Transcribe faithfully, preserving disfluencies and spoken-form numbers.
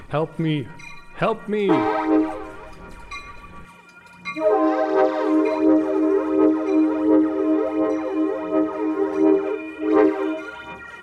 Help me! Help me!